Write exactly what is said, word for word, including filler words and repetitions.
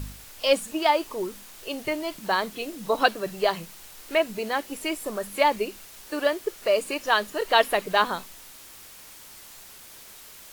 S B I ਕੋਲ internet banking ਬਹੁਤ ਵਧੀਆ ਹੈ। ਮੈਂ ਬਿਨਾਂ ਕਿਸੇ ਸਮੱਸਿਆ ਦੇ ਤੁਰੰਤ ਪੈਸੇ ਟ੍ਰਾਂਸਫਰ ਕਰ ਸਕਦਾ ਹਾਂ।